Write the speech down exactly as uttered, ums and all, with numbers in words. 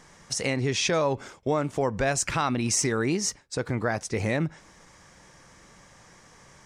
and his show won for Best Comedy Series, so congrats to him.